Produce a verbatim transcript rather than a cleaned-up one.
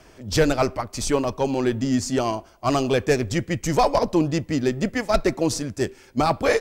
General Practitioner, comme on le dit ici en, en Angleterre, D P, tu vas voir ton D P, le D P va te consulter. Mais après,